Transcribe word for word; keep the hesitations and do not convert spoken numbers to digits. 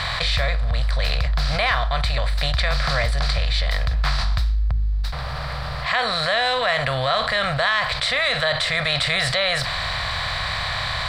Show Weekly. Now onto your feature presentation. Hello and welcome back to the To Be Tuesdays